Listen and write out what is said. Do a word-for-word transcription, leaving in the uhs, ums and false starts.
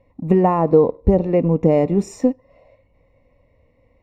Vlado Perlemuterius,